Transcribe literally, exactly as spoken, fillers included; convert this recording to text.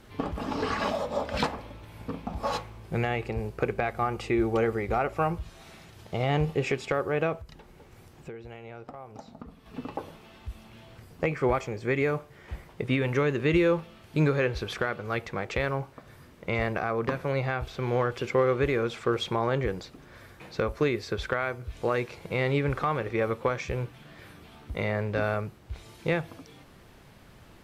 And now you can put it back onto whatever you got it from, and it should start right up if there isn't any other problems. Thank you for watching this video. If you enjoyed the video, you can go ahead and subscribe and like to my channel, and I will definitely have some more tutorial videos for small engines. So please subscribe, like, and even comment if you have a question. And um, yeah.